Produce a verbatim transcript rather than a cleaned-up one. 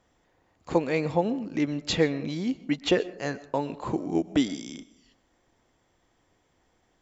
Koh Eng Hoon, Lim Cherng Yih Richard and Ong Koh Bee.